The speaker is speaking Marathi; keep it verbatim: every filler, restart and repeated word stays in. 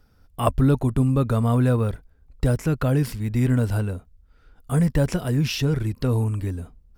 आपलं कुटुंब गमावल्यावर त्याचं काळीज विदीर्ण झालं आणि त्याचं आयुष्य रितं होऊन गेलं.